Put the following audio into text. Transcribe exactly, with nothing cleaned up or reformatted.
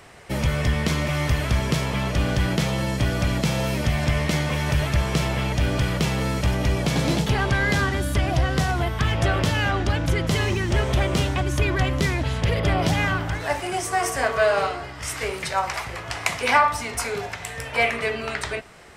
Stage outfit. It helps you to get in the mood when